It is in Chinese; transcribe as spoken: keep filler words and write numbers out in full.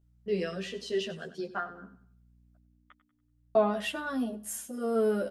旅游是去什么地方呢？我上一次